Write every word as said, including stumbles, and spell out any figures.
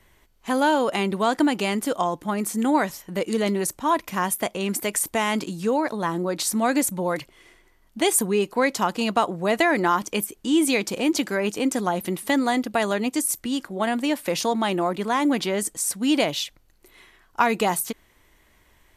Hello and welcome again to All Points North, the Yle News podcast that aims to expand your language smorgasbord. This week, we're talking about whether or not it's easier to integrate into life in Finland by learning to speak one of the official minority languages, Swedish. Our guest